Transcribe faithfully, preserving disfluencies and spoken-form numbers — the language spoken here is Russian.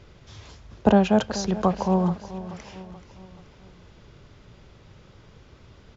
прожарка слепакова